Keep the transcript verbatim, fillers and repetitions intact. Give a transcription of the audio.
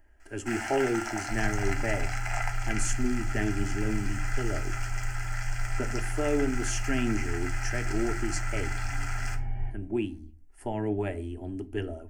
as we hollowed his narrow bed and smoothed down his lonely pillow, that the foe and the stranger would tread o'er his head, and we far away on the billow.